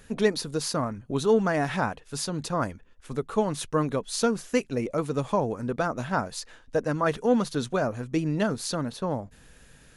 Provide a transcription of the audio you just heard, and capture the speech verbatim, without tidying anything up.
A glimpse of the sun was all Maya had for some time, for the corn sprung up so thickly over the hole and about the house that there might almost as well have been no sun at all.